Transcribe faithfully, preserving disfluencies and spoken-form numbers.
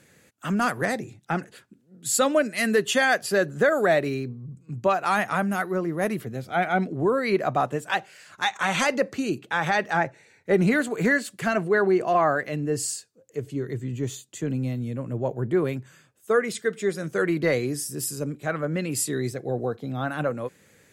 I'm not ready. I'm someone in the chat said they're ready, but I, I'm not really ready for this. I, I'm worried about this. I, I, I had to peek. I had, I, and here's, here's kind of where we are in this. If you're, if you're just tuning in, you don't know what we're doing. thirty scriptures in thirty days. This is a kind of a mini series that we're working on. I don't know.